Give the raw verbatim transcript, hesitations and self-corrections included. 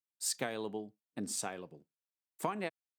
scalable, and saleable. Find out